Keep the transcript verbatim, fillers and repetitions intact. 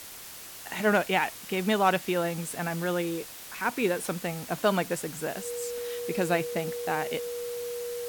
I don't know, yeah, it gave me a lot of feelings, and I'm really happy that something, a film like this exists, because I think that it